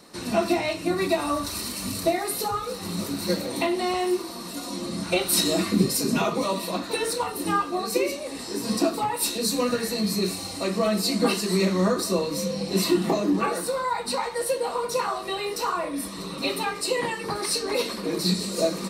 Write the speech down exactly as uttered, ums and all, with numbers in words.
Okay, here we go. There's some, and then it's... Yeah, this is not well fun. This one's not working. This is, this is tough. But this is one of those things that, like Ryan Seacrest said, we have rehearsals. This would probably work. I swear, I tried this in the hotel a million times. It's our tenth anniversary.